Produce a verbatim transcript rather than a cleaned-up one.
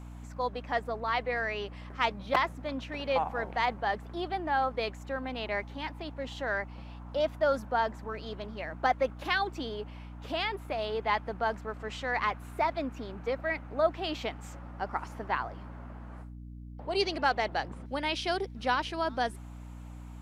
school because the library had just been treated Uh-oh. for bed bugs, even though the exterminator can't say for sure if those bugs were even here. But the county can say that the bugs were for sure at seventeen different locations across the valley. What do you think about bed bugs? When I showed Joshua Buzz